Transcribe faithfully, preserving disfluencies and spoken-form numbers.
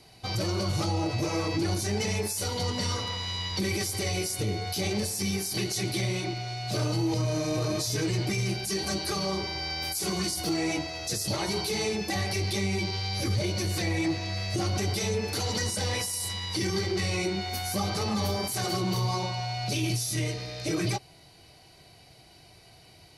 The whole world knows her name, so now biggest days they came to see us switch a game. Oh, oh, shouldn't be difficult to explain just why you came back again. You hate the fame, love the game, cold as ice. You remain, fuck them all, tell them all, eat shit, here we go.